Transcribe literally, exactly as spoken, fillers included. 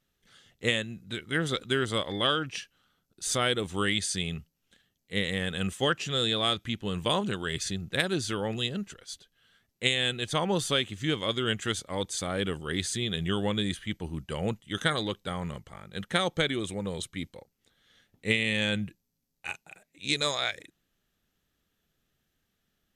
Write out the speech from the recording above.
And th- there's a, there's a large side of racing, and unfortunately, a lot of people involved in racing, that is their only interest. And it's almost like if you have other interests outside of racing and you're one of these people who don't, you're kind of looked down upon. And Kyle Petty was one of those people. And, uh, you know, I,